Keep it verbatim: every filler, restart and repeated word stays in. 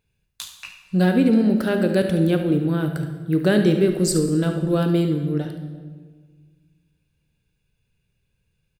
nga abiri mu mukaaga gatonnya buli mwaka Uganda eba ekoze olunaku lwa Meenunula.